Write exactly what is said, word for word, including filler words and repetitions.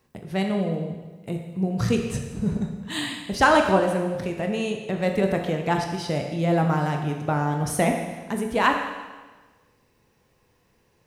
הבאנו מומחית, אפשר לקרוא לזה מומחית, אני הבאתי אותה כי הרגשתי שיהיה לה מה להגיד בנושא, אז התייעצתי,